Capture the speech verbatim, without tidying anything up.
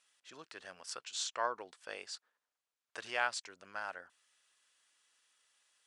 She looked at him with such a startled face that he asked her the matter.